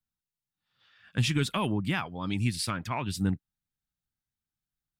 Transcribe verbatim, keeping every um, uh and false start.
And she goes, oh, well, yeah. Well, I mean, he's a Scientologist. And then